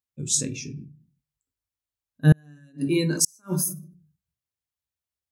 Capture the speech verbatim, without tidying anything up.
Ostation. And in South